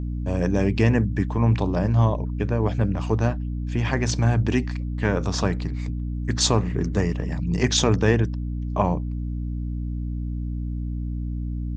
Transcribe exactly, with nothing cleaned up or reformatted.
آه، الأجانب بيكونوا مطلعينها كده وإحنا بناخدها. في حاجة اسمها بريك ذا سايكل، اكسر الدايرة، يعني اكسر دايرة. اه